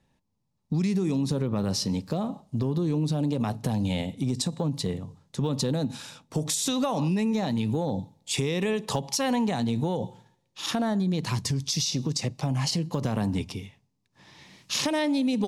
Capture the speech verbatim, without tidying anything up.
우리도 용서를 받았으니까 너도 용서하는 게 마땅해. 이게 첫 번째예요. 두 번째는 복수가 없는 게 아니고 죄를 덮자는 게 아니고 하나님이 다 들추시고 재판하실 거다라는 얘기예요. 하나님이